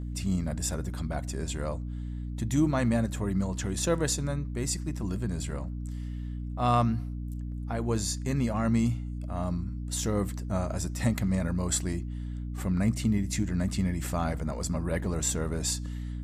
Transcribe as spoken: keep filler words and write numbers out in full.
eighteen, I decided to come back to Israel to do my mandatory military service and then basically to live in Israel. Um, I was in the Army, um, served uh, as a tank commander mostly from nineteen eighty-two to nineteen eighty-five, and that was my regular service.